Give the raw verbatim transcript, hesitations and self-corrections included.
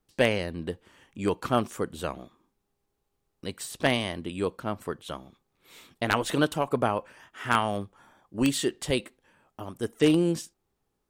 expand your comfort zone. Expand your comfort zone. And I was going to talk about how we should take um, the things